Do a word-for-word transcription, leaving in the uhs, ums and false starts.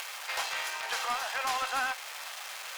Just run ahead all the time.